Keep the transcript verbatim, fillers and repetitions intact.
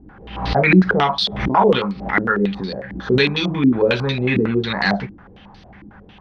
I mean, these cops followed him, I heard, into there. So they knew who he was, and they knew that he was going to ask him